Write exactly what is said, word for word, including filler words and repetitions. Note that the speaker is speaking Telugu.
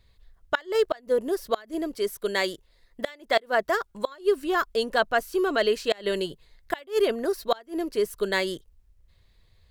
పల్లైపందూర్ను స్వాధీనం చేసుకున్నాయి, దాని తరువాత వాయువ్య ఇంకా పశ్చిమ మలేషియాలోని కడరెమ్ను స్వాధీనం చేసుకున్నాయి.